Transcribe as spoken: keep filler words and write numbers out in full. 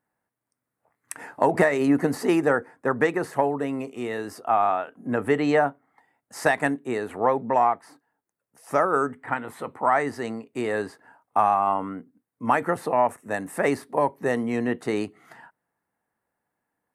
Okay, you can see their, their biggest holding is uh, NVIDIA. Second is Roblox. Third, kind of surprising, is um, Microsoft, then Facebook, then Unity.